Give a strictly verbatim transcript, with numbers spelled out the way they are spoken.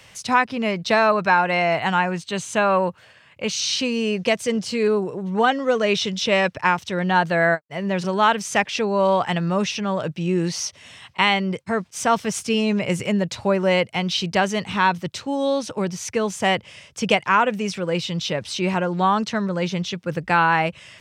was talking to Joe about it, and I was just so... She gets into one relationship after another, and there's a lot of sexual and emotional abuse, and her self-esteem is in the toilet, and she doesn't have the tools or the skill set to get out of these relationships. She had a long-term relationship with a guy